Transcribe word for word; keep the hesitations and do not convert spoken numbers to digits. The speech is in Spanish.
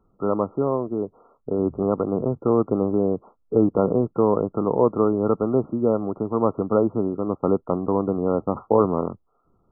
programación, que eh, tenés que aprender esto, tenés que editar esto, esto, lo otro, y de repente sí ya hay mucha información para digerir cuando sale tanto contenido de esa forma, ¿no?